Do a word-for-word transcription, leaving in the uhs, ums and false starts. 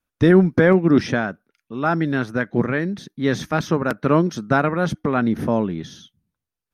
Té un peu gruixat, làmines decurrents i es fa sobre troncs d'arbres planifolis.